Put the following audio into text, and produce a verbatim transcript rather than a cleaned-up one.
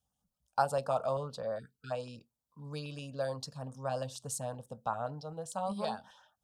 as I got older, I really learned to kind of relish the sound of the band on this album. Yeah.